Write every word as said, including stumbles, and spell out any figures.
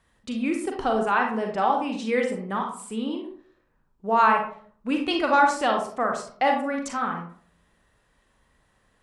Do you suppose I've lived all these years and not seen? Why, we think of ourselves first every time.